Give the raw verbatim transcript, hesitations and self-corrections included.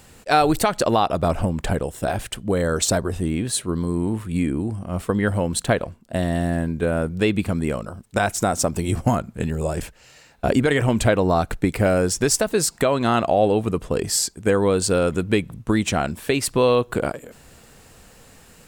Uh, we've talked a lot about home title theft, where cyber thieves remove you uh, from your home's title and uh, they become the owner. That's not something you want in your life. Uh, you better get Home Title Lock because this stuff is going on all over the place. There was uh, the big breach on Facebook. Uh,